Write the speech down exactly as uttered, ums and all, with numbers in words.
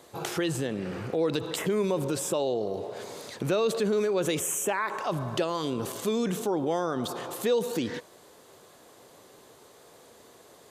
prison or the tomb of the soul. Those to whom it was a sack of dung, food for worms, filthy,